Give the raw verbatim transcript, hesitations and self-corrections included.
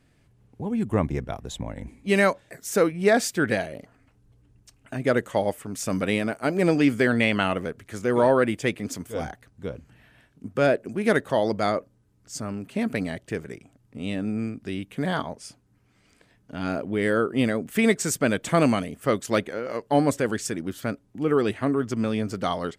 What were you grumpy about this morning? You know, so yesterday I got a call from somebody, and I'm going to leave their name out of it because they were already taking some flack. Good. Good. But we got a call about some camping activity in the canals uh, where, you know, Phoenix has spent a ton of money, folks, like uh, almost every city. We've spent literally hundreds of millions of dollars